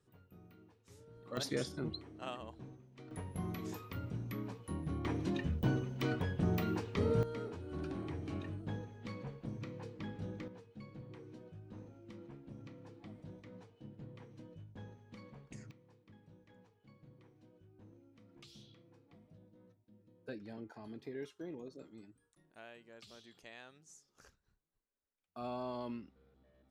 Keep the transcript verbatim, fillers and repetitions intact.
R C S Sims. Oh. That young commentator screen? What does that mean? Uh, you guys want to do cams? um,